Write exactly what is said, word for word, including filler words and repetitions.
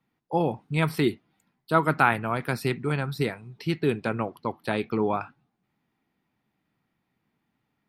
โอ้เงียบสิเจ้ากระต่ายน้อยกระซิบด้วยน้ำเสียงที่ตื่นตระหนกตกใจกลัว